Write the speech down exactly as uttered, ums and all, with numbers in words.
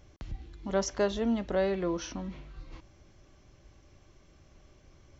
расскажи мне про илюшу